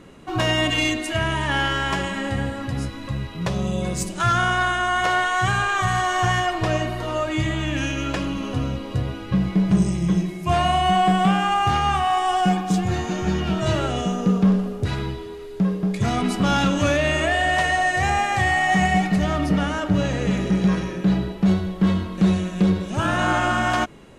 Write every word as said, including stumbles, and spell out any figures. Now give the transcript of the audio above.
Many times must I wait for you before true love comes my way, comes my way.